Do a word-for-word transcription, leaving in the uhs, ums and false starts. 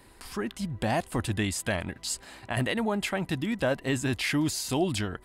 pretty bad for today's standards, and anyone trying to do that is a true soldier.